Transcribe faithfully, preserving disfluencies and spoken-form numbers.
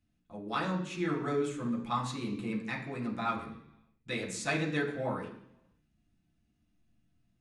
A wild cheer rose from the posse and came echoing about him. They had sighted their quarry.